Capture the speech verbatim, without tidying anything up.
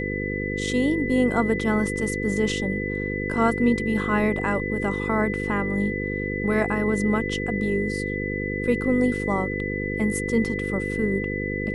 She, being of a jealous disposition, caused me to be hired out with a hard family, where I was much abused, frequently flogged, and stinted for food.